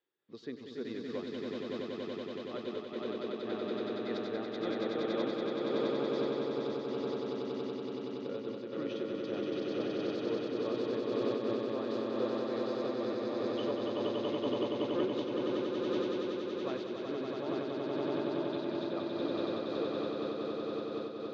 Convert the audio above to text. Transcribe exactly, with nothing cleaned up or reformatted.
The central city of Christchurch. I did it, I did it yesterday afternoon. Uh, there was a cruise ship in town yesterday. I saw it through last week. Place was